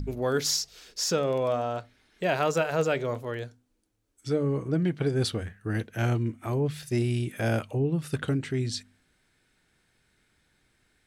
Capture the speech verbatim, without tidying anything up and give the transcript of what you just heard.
worse. So uh, yeah, how's that? How's that going for you? So let me put it this way, right? Um, all of the uh, all of the countries